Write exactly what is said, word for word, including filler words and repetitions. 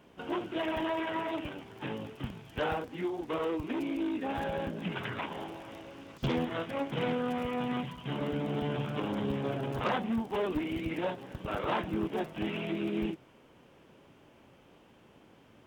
the day that you believe it. Radio Bolide, la radio de tutti.